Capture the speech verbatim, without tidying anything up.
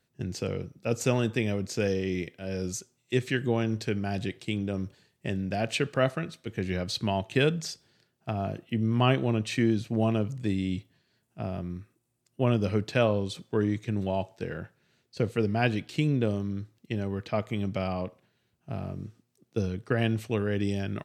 And so that's the only thing I would say is if you're going to Magic Kingdom and that's your preference because you have small kids, uh, you might want to choose one of the um, one of the hotels where you can walk there. So for the Magic Kingdom, you know, we're talking about um, the Grand Floridian